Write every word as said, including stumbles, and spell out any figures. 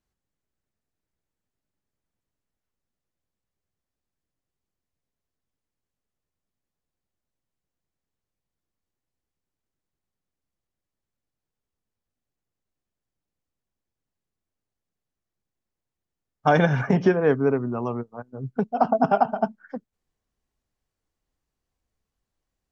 Aynen. iki lira yapılır bile alamıyorum. Aynen.